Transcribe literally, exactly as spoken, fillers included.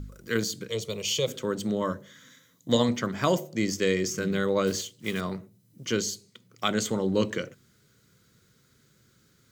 there's there's been a shift towards more long-term health these days than there was, you know, just I just want to look good.